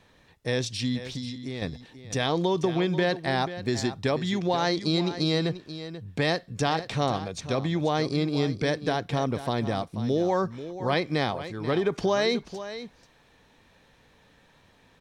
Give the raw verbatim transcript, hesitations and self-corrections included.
S G P N. Download the WynnBET app. Visit W Y N N bet dot com. That's W Y N N bet dot com to find out more right now. If you're ready to play,